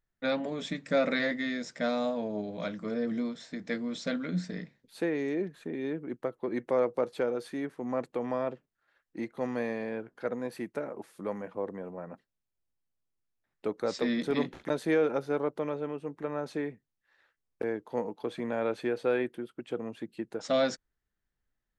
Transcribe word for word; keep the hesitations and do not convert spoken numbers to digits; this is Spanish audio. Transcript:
La música, reggae, ska o algo de blues. Si te gusta el blues, sí. Sí, sí, y para y para parchar así, fumar, tomar y comer carnecita, uf, lo mejor, mi hermano. Toca, toca Sí, hacer un y plan así, hace rato no hacemos un plan así, eh, co- cocinar así asadito y escuchar musiquita. sabes